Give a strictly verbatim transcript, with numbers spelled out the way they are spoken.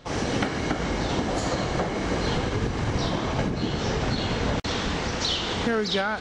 Here we got